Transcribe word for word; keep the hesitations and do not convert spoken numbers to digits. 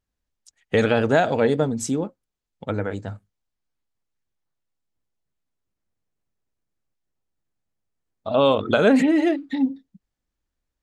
هي الغردقة قريبة من سيوة ولا بعيدة؟ اه لا لا